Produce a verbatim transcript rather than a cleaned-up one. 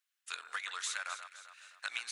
the regular setup. That means